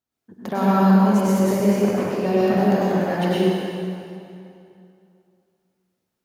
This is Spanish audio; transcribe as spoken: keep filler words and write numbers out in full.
Trabajo con esta especie particular para tratar rayos